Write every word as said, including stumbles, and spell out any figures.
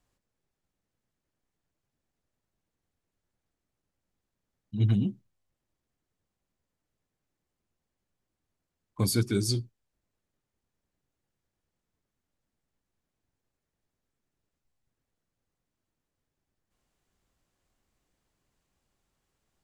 Uhum, com certeza.